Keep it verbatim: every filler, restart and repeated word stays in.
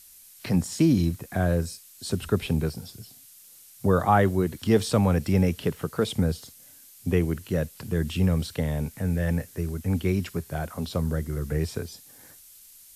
conceived as subscription businesses, where I would give someone a D N A kit for Christmas, they would get their genome scan, and then they would engage with that on some regular basis.